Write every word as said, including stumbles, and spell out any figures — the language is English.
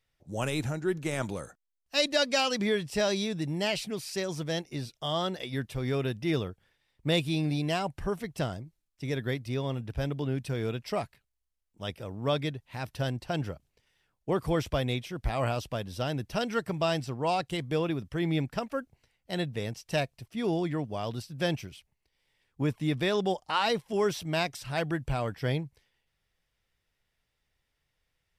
one eight hundred gambler. Hey, Doug Gottlieb here to tell you the national sales event is on at your Toyota dealer, making the now perfect time to get a great deal on a dependable new Toyota truck, like a rugged half-ton Tundra. Workhorse by nature, powerhouse by design, the Tundra combines the raw capability with premium comfort and advanced tech to fuel your wildest adventures. With the available iForce Max hybrid powertrain,